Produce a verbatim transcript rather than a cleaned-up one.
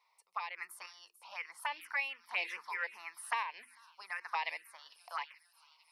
vitamin C paired with sunscreen, paired with European sun, we know that vitamin C, like,